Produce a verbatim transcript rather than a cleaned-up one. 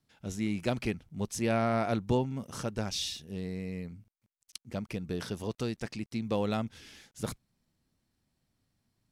אז היא גם כן מוציאה אלבום חדש, גם כן בחברות תקליטים בעולם,